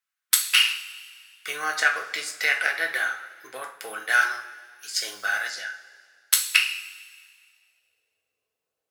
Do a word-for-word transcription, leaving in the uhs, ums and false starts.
Piny ochako tic tek adada bot pol dano I ceng baraca.